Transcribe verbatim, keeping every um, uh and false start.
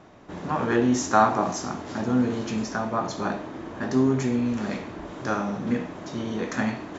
not really Starbucks ah, I don't really drink Starbucks but I do drink like the milk tea that kind